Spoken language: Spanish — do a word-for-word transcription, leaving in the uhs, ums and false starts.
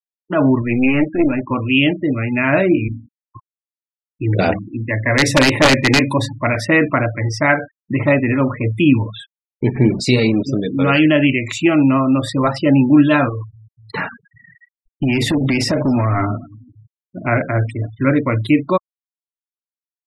un aburrimiento y no hay corriente, no hay nada y, y, claro. y la cabeza deja de tener cosas para hacer, para pensar, deja de tener objetivos. Sí, hay un no hay una dirección, no, no se va hacia ningún lado. Y eso empieza como a, a, a que aflore cualquier cosa.